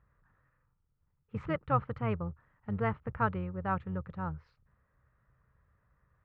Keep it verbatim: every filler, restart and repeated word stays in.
He slipped off the table and left the cuddy without a look at us.